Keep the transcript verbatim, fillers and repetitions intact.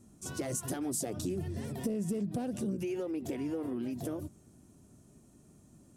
Ya estamos aquí desde el Parque Hundido, mi querido Rulito.